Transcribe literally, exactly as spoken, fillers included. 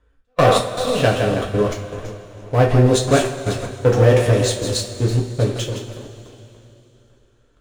"Us!" shouted Uncle Roger, wiping the sweat from his red face with his faint.